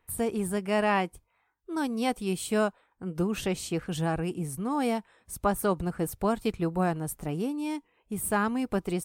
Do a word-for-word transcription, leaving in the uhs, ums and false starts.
и загорать, но нет еще душащих жары и зноя, способных испортить любое настроение и самые потрясающие